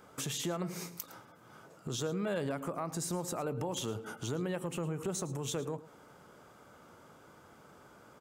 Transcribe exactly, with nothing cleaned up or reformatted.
chrześcijan, że my jako antysynowcy, ale Boży, że my jako członkowie Królestwa Bożego